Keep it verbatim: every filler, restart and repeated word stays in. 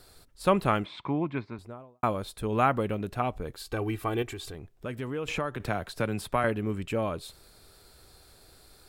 Sometimes school just does not allow us to elaborate on the topics that we find interesting, like the real shark attacks that inspired the movie Jaws.